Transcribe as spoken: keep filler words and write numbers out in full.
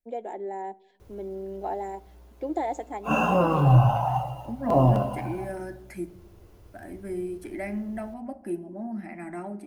giai đoạn là mình gọi là chúng ta đã sẵn sàng cho một điều gì. Đúng rồi chị, thì tại vì chị đang đâu có bất kỳ một mối quan hệ nào đâu, chị